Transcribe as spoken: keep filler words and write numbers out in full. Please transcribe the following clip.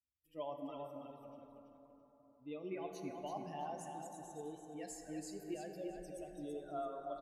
Withdraw the money from my contract. The only option Bob has is to say, yes, I received the item, that's exactly uh, what